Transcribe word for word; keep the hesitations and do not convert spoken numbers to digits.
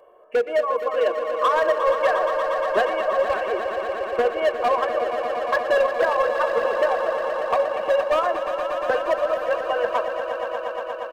كبير أو صغير، عالم أو جاهل، غريب أو بعيد، صديق أو عدو، حتى لو جاءه الحق من كافر أو من شيطان فالمخلص يقبل الحق.